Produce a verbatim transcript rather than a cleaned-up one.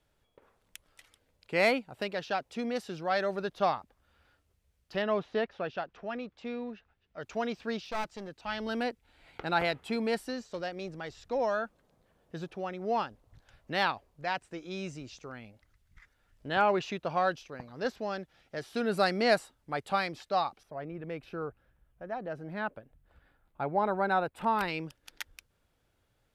Okay, I think I shot two misses right over the top. ten oh six, so I shot twenty-two or twenty-three shots in the time limit, and I had two misses, so that means my score is a twenty-one. Now, that's the easy string. Now we shoot the hard string. On this one, as soon as I miss, my time stops, so I need to make sure that that doesn't happen. I want to run out of time